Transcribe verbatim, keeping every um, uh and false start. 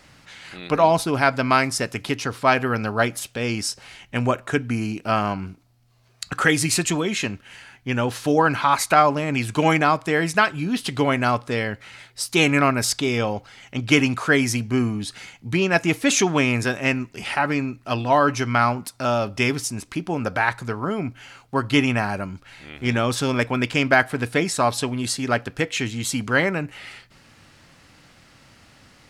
mm-hmm. but also have the mindset to get your fighter in the right space in what could be um, a crazy situation. You know, foreign hostile land. He's going out there. He's not used to going out there, standing on a scale and getting crazy boos. Being at the official weigh-ins and, and having a large amount of Davidson's people in the back of the room were getting at him. Mm-hmm. You know, so like when they came back for the face-off, so when you see like the pictures, you see Brandon